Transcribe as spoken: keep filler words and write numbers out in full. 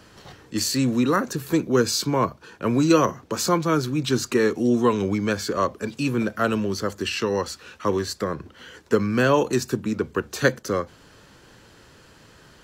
You see, we like to think we're smart, and we are, but sometimes we just get it all wrong and we mess it up, and even the animals have to show us how it's done. The male is to be the protector